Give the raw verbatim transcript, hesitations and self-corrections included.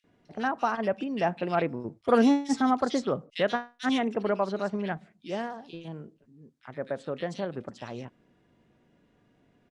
"Kenapa Anda pindah ke lima ribu?" Prosesnya sama persis loh. Saya tanya nih ke beberapa peserta seminar, "Ya, yang ada Pepsodent saya lebih percaya."